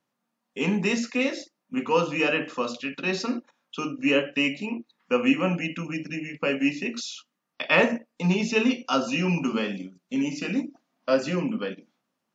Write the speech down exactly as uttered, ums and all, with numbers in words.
In this case, because we are at first iteration, so we are taking the v one, v two, v three, v five, v six as initially assumed value. Initially assumed value.